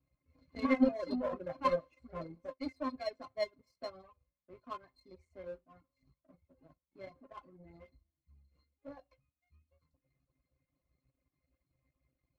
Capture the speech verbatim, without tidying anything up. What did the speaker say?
So you can see more of the hatchway, but this one goes up there with the star, but you can't actually see that. Yeah, put that one there. Look.